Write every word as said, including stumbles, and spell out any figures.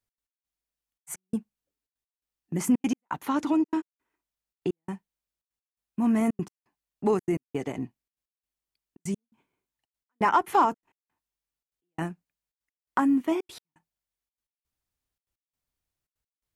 Sie, müssen wir die Abfahrt runter? Er, Moment, wo sind wir denn? Sie, an der Abfahrt. Er, an welcher?